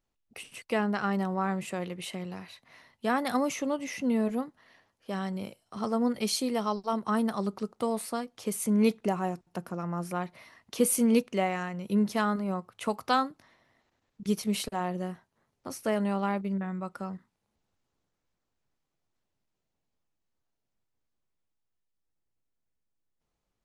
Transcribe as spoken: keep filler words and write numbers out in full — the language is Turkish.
Küçükken de aynen varmış öyle bir şeyler. Yani ama şunu düşünüyorum. Yani halamın eşiyle halam aynı alıklıkta olsa kesinlikle hayatta kalamazlar. Kesinlikle yani imkanı yok. Çoktan gitmişlerdi. Nasıl dayanıyorlar bilmiyorum bakalım.